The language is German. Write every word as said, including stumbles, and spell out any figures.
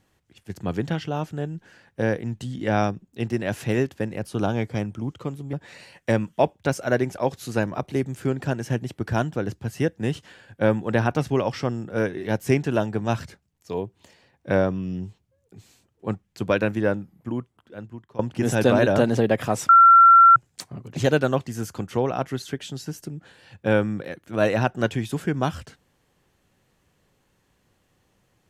ich will es mal Winterschlaf nennen, äh, in die er, in den er fällt, wenn er zu lange kein Blut konsumiert. Ähm, ob das allerdings auch zu seinem Ableben führen kann, ist halt nicht bekannt, weil es passiert nicht. Ähm, und er hat das wohl auch schon äh, jahrzehntelang gemacht. So. Ähm, und sobald dann wieder ein Blut, an Blut kommt, geht es halt dann, weiter. Dann ist er wieder krass. Oh, ich hatte dann noch dieses Control Art Restriction System, ähm, weil er hat natürlich so viel Macht.